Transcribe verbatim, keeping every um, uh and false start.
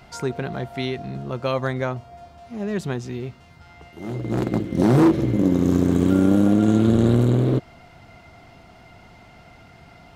sleeping at my feet and look over and go, yeah, there's my Z.